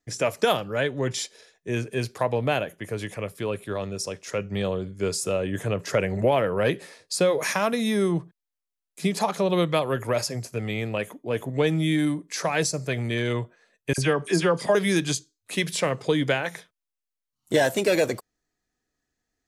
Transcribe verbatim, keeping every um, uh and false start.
stuff done, right? Which is is problematic because you kind of feel like you're on this like treadmill or this uh, you're kind of treading water, right? So how do you? Can you talk a little bit about regressing to the mean? Like like when you try something new, is there is there a part of you that just keeps trying to pull you back? Yeah, I think I got the